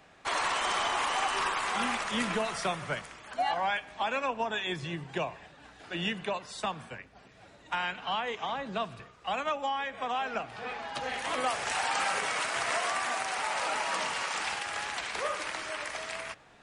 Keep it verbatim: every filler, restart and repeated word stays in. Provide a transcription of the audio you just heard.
You, you've got something, yeah. All right? I don't know what it is you've got, but you've got something. And I, I loved it. I don't know why, but I loved it. I loved it.